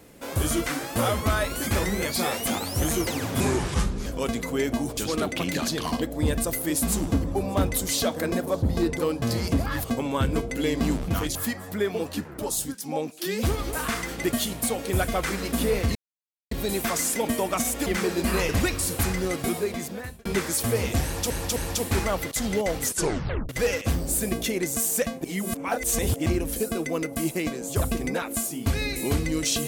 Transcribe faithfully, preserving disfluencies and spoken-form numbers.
Alright, or the Quegu, just wanna package it, make me enter phase two. Oh man, too sharp, can never be a Dundee. Oh man, no blame you. Face feet play monkey boss with monkey. They keep talking like I really care. Even if I slump dog, I still a millionaire. Licks it to me, the ladies, man, niggas fair. Chop, chop, chop around for too long, so there. Syndicators are set, you I'd say. Hate of Hitler wanna be haters, y'all cannot see. On your shit.